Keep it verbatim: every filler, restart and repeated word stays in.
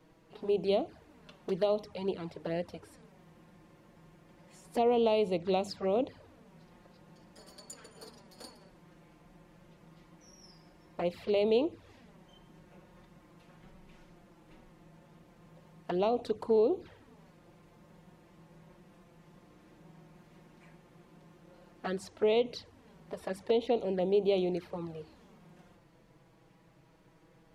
media without any antibiotics. Sterilize a glass rod by flaming. Allow to cool. And spread the suspension on the media uniformly.